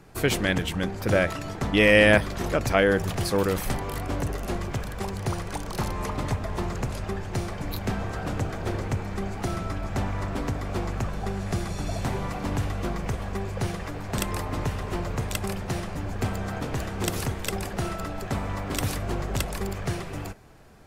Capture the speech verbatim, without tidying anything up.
Fish management today. Yeah, got tired, sort of.